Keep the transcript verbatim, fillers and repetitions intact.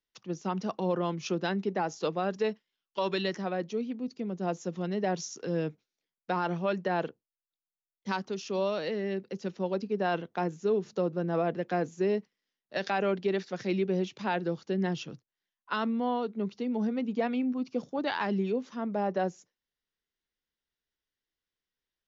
به سمت آرام شدن که دستاورد قابل توجهی بود که متاسفانه در به هر حال در تحت شعاع اتفاقاتی که در غزه افتاد و نبرد غزه قرار گرفت و خیلی بهش پرداخته نشد. اما نکته مهم دیگه هم این بود که خود علیوف هم بعد از